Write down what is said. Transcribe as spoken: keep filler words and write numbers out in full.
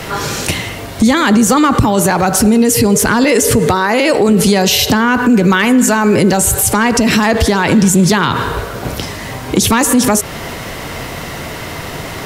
Ja, die Sommerpause, aber zumindest für uns alle, ist vorbei und wir starten gemeinsam in das zweite Halbjahr in diesem Jahr. Ich weiß nicht, was